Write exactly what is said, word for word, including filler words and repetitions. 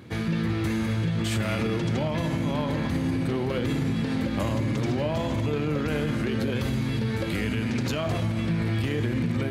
Try to walk away on the water every day, getting dark, getting late.